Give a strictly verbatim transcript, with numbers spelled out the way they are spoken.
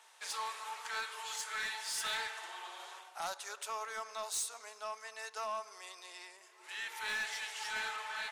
nunc et usque in saeculum. Adiutorium nostrum in nomine Domini. Qui feci celum et